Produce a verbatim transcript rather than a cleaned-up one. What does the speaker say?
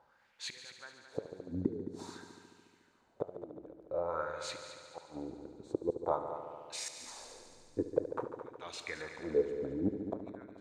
Schiaffante tai sanotaan, että askeleet ylöspäin.